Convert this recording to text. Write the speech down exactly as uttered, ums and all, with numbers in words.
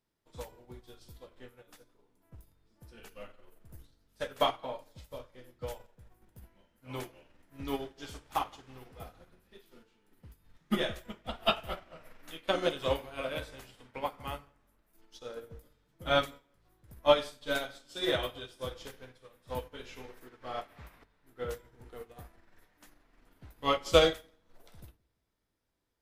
So we just like giving it a tickle. Take the back off. Take the back off. Fucking got no, no, no, just a patch of no back. Like a pitch version. Yeah. You come in as old L A S and it's just a black man. So, um, I suggest. So yeah, I'll just like chip into it. So I'll bit short through the back. We'll go. We'll go with that. Right. So.